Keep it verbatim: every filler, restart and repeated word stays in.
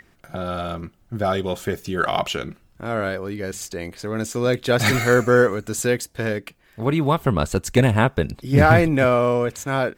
um, valuable fifth year option. All right. Well, you guys stink. So we're going to select Justin Herbert with the sixth pick. What do you want from us? That's going to happen. Yeah, I know. It's not